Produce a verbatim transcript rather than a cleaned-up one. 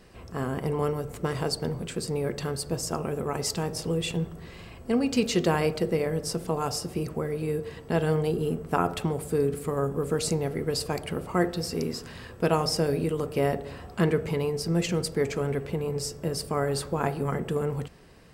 uh, and one with my husband, which was a New York Times bestseller, The Rice Diet Solution. And we teach a diet there. It's a philosophy where you not only eat the optimal food for reversing every risk factor of heart disease, but also you look at underpinnings, emotional and spiritual underpinnings, as far as why you aren't doing what